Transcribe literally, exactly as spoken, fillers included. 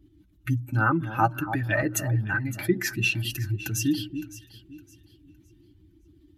Vietnam hatte bereits eine lange Kriegsgeschichte hinter sich.